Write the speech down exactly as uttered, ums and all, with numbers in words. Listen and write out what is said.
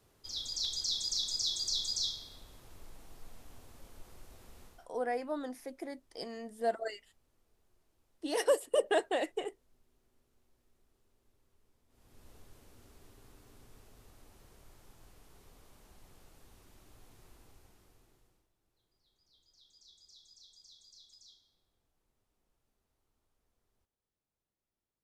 قريبة من فكرة ان الزراير فيها زراير.